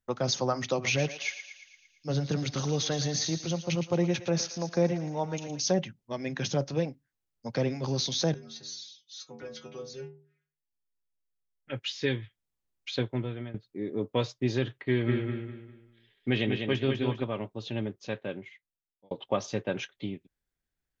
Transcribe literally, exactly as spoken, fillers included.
por acaso falámos de objetos, mas em termos de relações em si, por exemplo, as raparigas parece que não querem um homem sério, um homem que as trate bem, não querem uma relação séria. Não sei se, se compreendes o que eu estou a dizer. Eu percebo, percebo completamente. Eu, eu posso dizer que, imagina, depois de eu acabar um relacionamento de sete anos, ou de quase sete anos que tive,